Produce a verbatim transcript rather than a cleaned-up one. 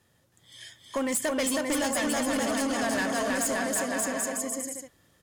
Con esta película